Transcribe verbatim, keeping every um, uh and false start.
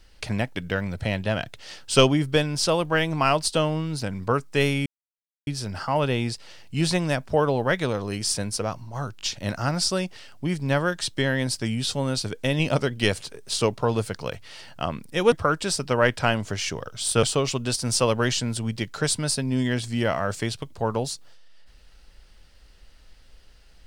connected during the pandemic. So we've been celebrating milestones and birthdays and holidays using that portal regularly since about March. And honestly, we've never experienced the usefulness of any other gift so prolifically. Um, it was purchased at the right time for sure. So social distance celebrations, we did Christmas and New Year's via our Facebook portals.